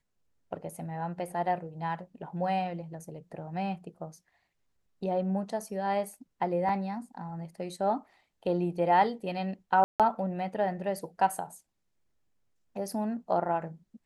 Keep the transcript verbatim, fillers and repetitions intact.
porque se me va a empezar a arruinar los muebles, los electrodomésticos. Y hay muchas ciudades aledañas a donde estoy yo que literal tienen agua un metro dentro de sus casas. Es un horror.